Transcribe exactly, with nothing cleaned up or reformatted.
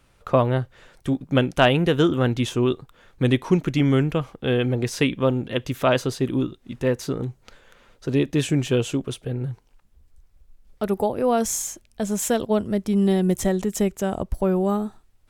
konger. Du, man, der er ingen, der ved, hvordan de så ud. Men det er kun på de mønter, øh, man kan se, hvordan at de faktisk har set ud i datiden. Så det, det synes jeg er super spændende. Og du går jo også altså selv rundt med din øh, metaldetektor og prøver